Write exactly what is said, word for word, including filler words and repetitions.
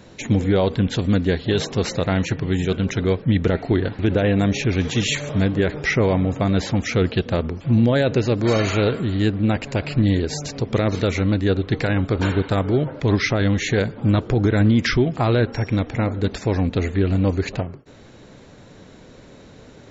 Mówiła o tym, co w mediach jest, to starałem się powiedzieć o tym, czego mi brakuje. Wydaje nam się, że dziś w mediach przełamowane są wszelkie tabu. Moja teza była, że jednak tak nie jest. To prawda, że media dotykają pewnego tabu, poruszają się na pograniczu, ale tak naprawdę tworzą też wiele nowych tabu.